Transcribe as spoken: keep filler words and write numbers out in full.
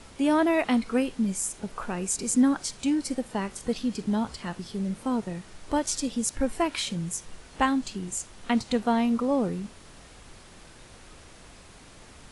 The honor and greatness of Christ is not due to the fact that he did not have a human father, but to his perfections, bounties, and divine glory.